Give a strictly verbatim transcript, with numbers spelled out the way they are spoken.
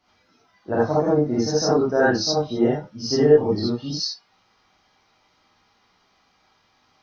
La fraternité sacerdotale Saint-Pierre y célèbre des offices